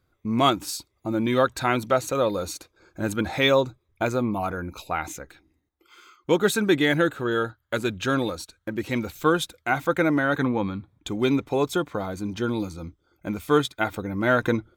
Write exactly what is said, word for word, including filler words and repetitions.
months on the New York Times bestseller list and has been hailed as a modern classic. Wilkerson began her career as a journalist and became the first African-American woman to win the Pulitzer Prize in journalism and the first African-American